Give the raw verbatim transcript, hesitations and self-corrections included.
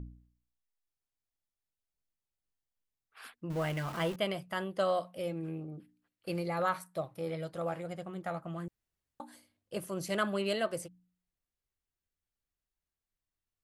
Bueno, ahí tenés tanto em, en el Abasto, que era el otro barrio que te comentaba, como en, eh, funciona muy bien lo que se